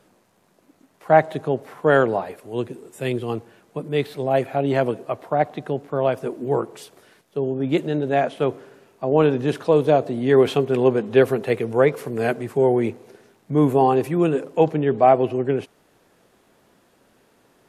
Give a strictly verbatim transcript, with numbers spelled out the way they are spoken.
practical prayer life. We'll look at things on what makes life, how do you have a, a practical prayer life that works. So we'll be getting into that. So I wanted to just close out the year with something a little bit different, take a break from that before we move on. If you want to open your Bibles, we're going to